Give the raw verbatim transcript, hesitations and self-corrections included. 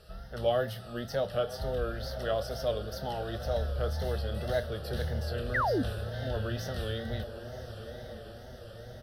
In large retail pet stores, we also sell to the small retail pet stores and directly to the consumers. More recently, we